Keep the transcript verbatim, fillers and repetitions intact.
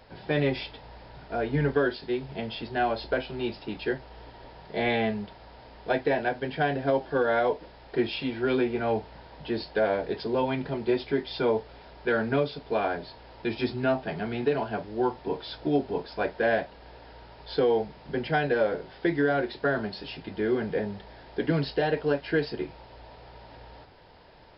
finished uh, university, and she's now a special needs teacher, and like that. And I've been trying to help her out because she's really, you know, just uh, it's a low-income district, so there are no supplies. There's just nothing. I mean, they don't have workbooks, school books like that. So I've been trying to figure out experiments that she could do, and, and they're doing static electricity.